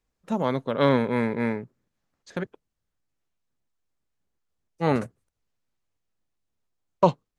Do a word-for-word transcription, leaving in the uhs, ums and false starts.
多分あの子ら、うんうんうん。喋っ、うん。あ、